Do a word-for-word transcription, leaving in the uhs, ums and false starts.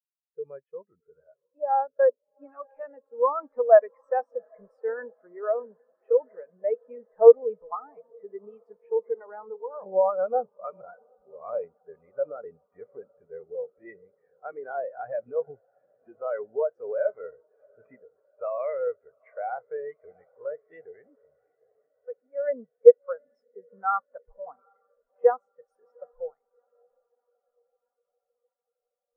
kill my children for that. Yeah, but, you know, Ken, it's wrong to let excessive concern for your own children make you totally blind to the needs of children around the world. Well, I'm not, I'm not blind to their needs. I'm not indifferent to their well-being. I mean, I, I have no desire whatsoever to see them starve or trafficked or neglected or anything. But your indifference is not the point. Justice is the point.